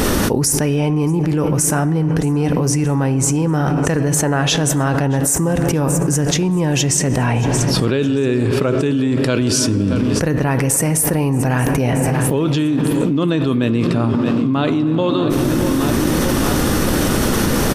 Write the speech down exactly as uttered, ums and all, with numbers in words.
Vstajenje ni bilo osamljen primer oziroma izjema, ter da se naša zmaga nad smrtjo začenja že sedaj. Sorelle, fratelli carissimi. Predrage sestre in bratje. Oggi non è domenica, ma in modo